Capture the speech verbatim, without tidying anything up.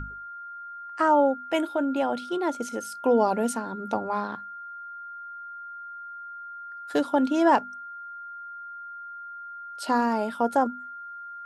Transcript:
เอาเป็นคนเดียวที่นาร์ซิสซิสกลัวด้วยซ้ำตรงว่าคือคนที่แบบใช่เขาจะ